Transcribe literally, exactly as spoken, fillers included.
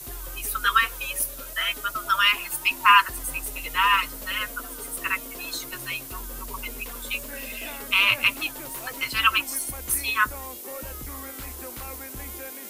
isso não é visto, né? Quando não é respeitada essa sensibilidade, né? Todas essas características aí que eu, eu comentei contigo, é, é que geralmente se